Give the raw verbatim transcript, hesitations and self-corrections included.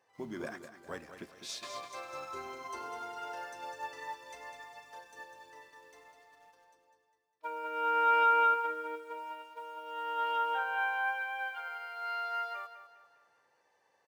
We'll be back right after this.